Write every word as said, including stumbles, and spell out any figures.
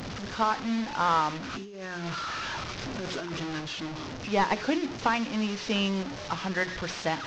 cotton. Um, yeah, that's unconventional. Yeah, I couldn't find anything one hundred percent